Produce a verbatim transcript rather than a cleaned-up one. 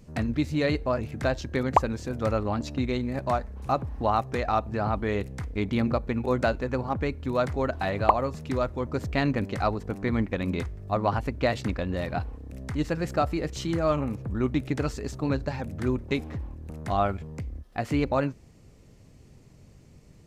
N P C आई और Hitachi payment services द्वारा launch की गई है। और अब वहाँ पे आप जहाँ पे एटीएम का पिन कोड डालते थे वहाँ पे एक क्यू आर कोड आएगा और उस क्यू आर कोड को स्कैन करके आप उस पर पेमेंट करेंगे और वहाँ से कैश निकल जाएगा। ये सर्विस काफ़ी अच्छी है और ब्लू टिक की तरफ से इसको मिलता है ब्लू टिक। और ऐसे ही और